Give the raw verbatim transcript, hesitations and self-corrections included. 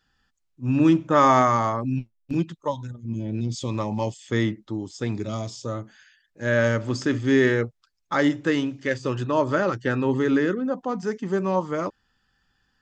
muita, muito programa nacional mal feito, sem graça. É, você vê. Aí tem questão de novela, que é noveleiro, ainda pode dizer que vê novela